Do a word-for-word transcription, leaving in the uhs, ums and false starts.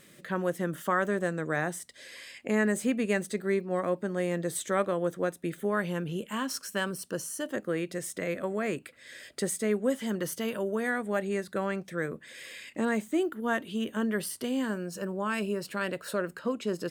come with him farther than the rest. And as he begins to grieve more openly and to struggle with what's before him, he asks them specifically to stay awake, to stay with him, to stay aware of what he is going through. And I think what he understands and why he is trying to sort of coach his